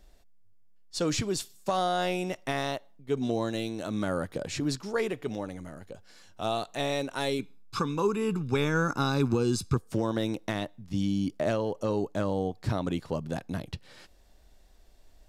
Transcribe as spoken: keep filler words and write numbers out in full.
So she was fine at Good Morning America. She was great at Good Morning America. Uh, and I promoted where I was performing at the L O L Comedy Club that night.